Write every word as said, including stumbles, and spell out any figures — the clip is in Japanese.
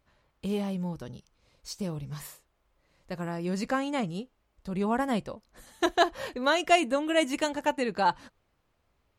エーアイ モードにしております。だからよじかん以内に撮り終わらないと毎回どんぐらい時間かかってるか